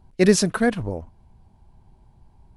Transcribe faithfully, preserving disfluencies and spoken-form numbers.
It is incredible.